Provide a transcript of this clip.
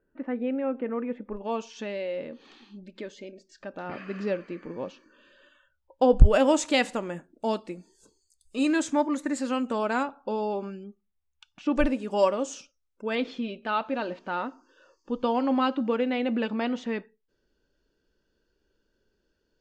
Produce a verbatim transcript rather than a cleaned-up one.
ότι θα γίνει ο καινούριος υπουργός ε, δικαιοσύνης της κατά δεν ξέρω τι υπουργός. Όπου εγώ σκέφτομαι ότι είναι ο Σιμόπουλος τρεις σεζόν τώρα, ο σούπερ δικηγόρος που έχει τα άπειρα λεφτά, που το όνομά του μπορεί να είναι μπλεγμένο σε